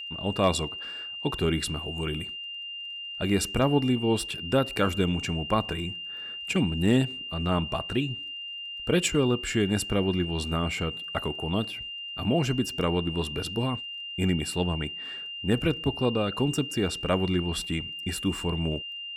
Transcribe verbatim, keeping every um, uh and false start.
otázok, o ktorých sme hovorili. Ak je spravodlivosť dať každému, čo mu patrí, čo mne a nám patrí? Prečo je lepšie nespravodlivosť znášať ako konať? A môže byť spravodlivosť bez Boha? Inými slovami, nepredpokladá koncepcia spravodlivosti istú formu